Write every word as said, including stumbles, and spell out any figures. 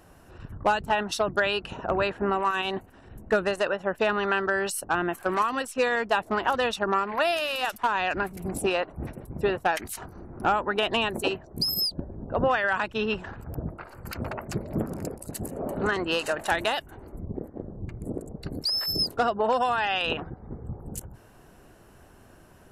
A lot of times she'll break away from the line, go visit with her family members. Um, if her mom was here, definitely, oh, there's her mom way up high. I don't know if you can see it through the fence. Oh, we're getting antsy. Good boy, Rocky. Come on, Diego, target. Good boy.